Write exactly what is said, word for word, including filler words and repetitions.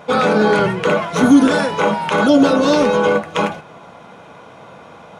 Euh, je voudrais, normalement,